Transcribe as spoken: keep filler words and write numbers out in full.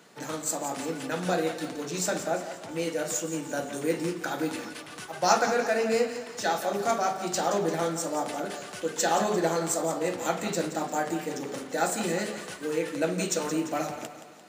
विधानसभा में नंबर एक की पोजीशन पर मेजर सुनील दत्त द्विवेदी काबिज है। अब बात अगर करेंगे फर्रुखाबाद की चारों विधानसभा पर, तो चारों विधानसभा में भारतीय जनता पार्टी के जो प्रत्याशी हैं वो एक लंबी चौड़ी बढ़त